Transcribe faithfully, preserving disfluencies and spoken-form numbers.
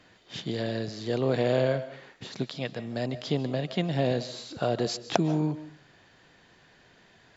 She has yellow hair. She's looking at the mannequin. The mannequin has, uh, there's two